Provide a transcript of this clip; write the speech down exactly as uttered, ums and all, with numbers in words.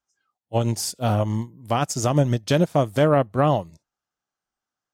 und ähm, war zusammen mit Jennifer Vera Brown